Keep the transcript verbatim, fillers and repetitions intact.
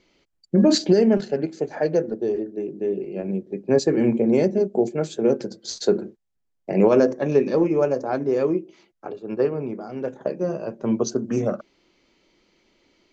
بس دايما خليك في الحاجة اللي, اللي اللي يعني بتناسب إمكانياتك وفي نفس الوقت تبسطك. يعني ولا تقلل قوي ولا تعلي قوي، علشان دايما يبقى عندك حاجة تنبسط بيها.